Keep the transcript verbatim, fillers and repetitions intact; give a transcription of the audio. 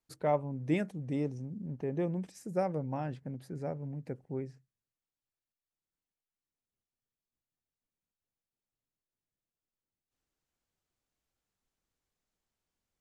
buscavam dentro deles, entendeu? Não precisava mágica, não precisava muita coisa.